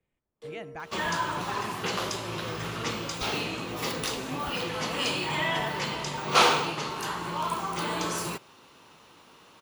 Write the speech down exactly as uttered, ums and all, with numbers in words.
Again, back to